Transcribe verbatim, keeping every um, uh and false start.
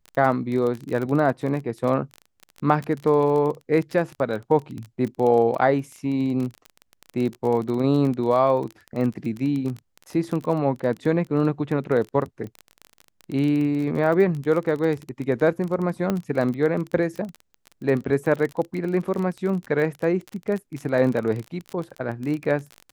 cambios y algunas acciones que son más que todo hechas para el hockey, tipo icing, tipo do in, do out, en tres D. Sí, son como que acciones que uno no escucha en otro deporte. Y me va bien, yo lo que hago es etiquetar esta información, se la envío a la empresa, la empresa recopila la información, crea estadísticas y se la vende a los equipos, a las ligas